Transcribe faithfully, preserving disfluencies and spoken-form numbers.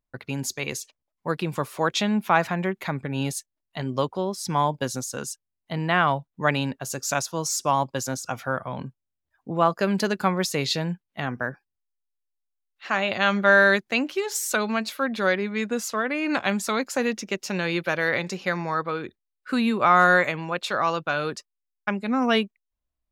marketing space, working for Fortune five hundred companies and local small businesses, and now running a successful small business of her own. Welcome to the conversation, Amber. Hi, Amber. Thank you so much for joining me this morning. I'm so excited to get to know you better and to hear more about who you are and what you're all about. I'm going to like